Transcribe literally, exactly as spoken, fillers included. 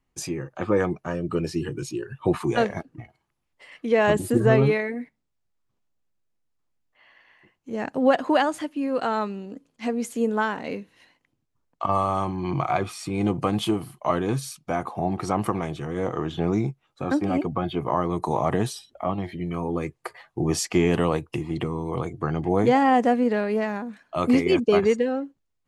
this year. I feel like I'm I am going to see her this year. Hopefully, I Okay. am. Yeah, Have you this is seen the her? year. Yeah. What, who else have you um have you seen live? Um, I've seen a bunch of artists back home because I'm from Nigeria originally. So I've seen like Okay. a bunch of our local artists. I don't know if you know like Wizkid or like Davido or like Burna Boy. Yeah, Davido, yeah. You Okay, see yes, I've Davido?